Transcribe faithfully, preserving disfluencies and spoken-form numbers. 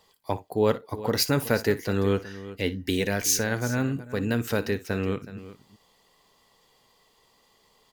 akkor akkor azt nem feltétlenül egy bérelt szerveren, vagy nem feltétlenül